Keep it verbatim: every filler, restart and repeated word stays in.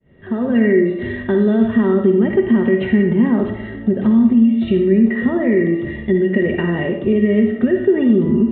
Colors. I love how the mica powder turned out with all these shimmering colors. And look at the eye. It is glistening.